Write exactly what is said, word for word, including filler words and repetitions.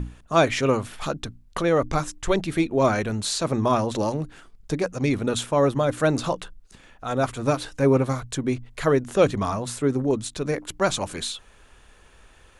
I should have had to clear a path twenty feet wide and seven miles long to get them even as far as my friend's hut, and after that they would have had to be carried thirty miles through the woods to the express office.